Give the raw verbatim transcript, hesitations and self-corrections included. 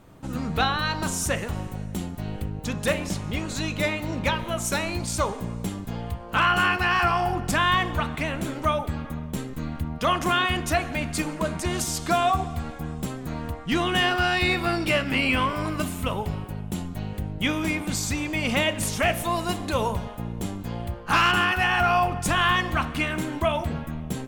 By myself, today's music ain't got the same soul. I like that old time rock and roll. Don't try and take me to a disco. You'll never even get me on the floor. You'll even see me heading straight for the door. I like that old time rock and roll.